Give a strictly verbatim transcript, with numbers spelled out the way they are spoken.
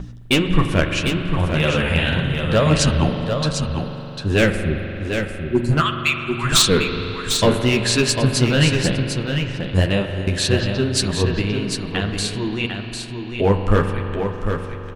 Imperfection, Imperfection, on the other hand, does not, does not. Therefore, therefore, we cannot be more certain of the existence of, the of, existence anything, of anything than of the existence of a being absolutely, absolutely, or perfect, or perfect.